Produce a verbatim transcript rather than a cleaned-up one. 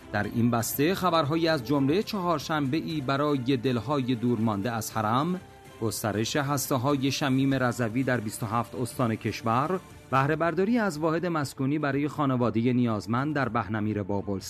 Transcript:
در این بسته خبرهایی از جمله چهارشنبه‌ای برای دلهای دورمانده از حرم، گسترش هسته‌های شمیم رضوی در بیست و هفت استان کشور، بهره برداری از واحد مسکونی برای خانواده نیازمند در بهنمیر بابل